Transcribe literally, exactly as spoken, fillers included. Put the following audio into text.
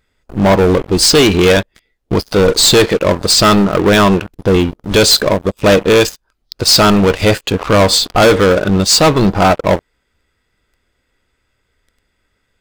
model that we see here, with the circuit of the Sun around the disk of the flat Earth, the Sun would have to cross over in the southern part of